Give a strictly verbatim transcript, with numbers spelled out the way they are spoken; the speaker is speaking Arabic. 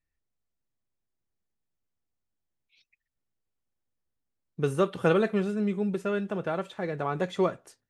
بالظبط. وخلي بالك مش لازم يكون بسبب ان انت ما تعرفش حاجه، انت ما عندكش وقت.